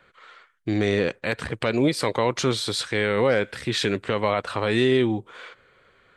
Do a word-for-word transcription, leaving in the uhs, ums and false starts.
Mais être épanoui, c'est encore autre chose. Ce serait, euh, ouais, être riche et ne plus avoir à travailler ou